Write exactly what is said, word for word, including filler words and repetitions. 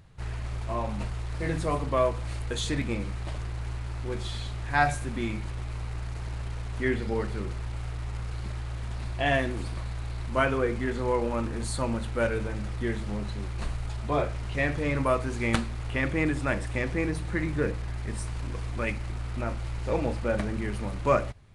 Um, here to talk about a shitty game, which has to be Gears of War two. And by the way, Gears of War one is so much better than Gears of War two. But campaign about this game, campaign is nice. Campaign is pretty good. It's like not, it's almost better than Gears one, but